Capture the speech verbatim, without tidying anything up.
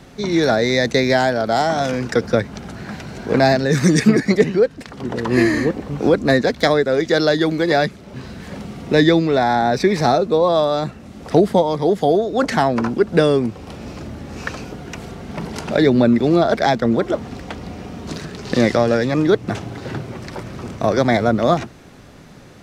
với lại chơi gai là đã cực rồi. Bữa nay anh Liêm dính cái quýt. Quýt này chắc trôi từ trên La Dung cả nhà ơi. La Dung là xứ sở của thủ phủ, thủ phủ quýt hồng, quýt đường. Ở vùng mình cũng ít ai trồng quýt lắm. Đây này coi là nhánh quýt nè. Rồi cái mè lên nữa.